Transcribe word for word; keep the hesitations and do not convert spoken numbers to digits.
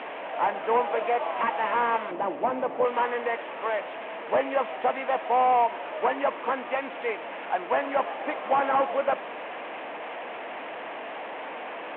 And don't forget Caterham, the wonderful man in the Express. When you've studied the form, when you've condensed it, and when you've picked one out with a